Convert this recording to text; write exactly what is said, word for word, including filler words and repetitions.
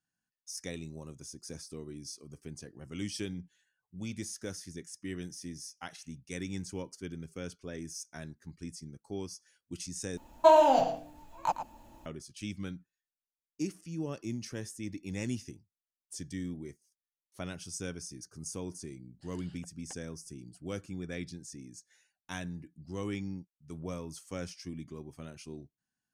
scaling one of the success stories of the fintech revolution. We discuss his experiences actually getting into Oxford in the first place and completing the course, which he said proudest achievement. If you are interested in anything to do with financial services, consulting, growing B two B sales teams, working with agencies, and growing the world's first truly global financial